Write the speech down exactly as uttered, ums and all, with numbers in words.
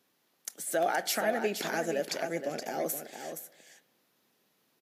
So I try so to be positive, positive to everyone, everyone else. else.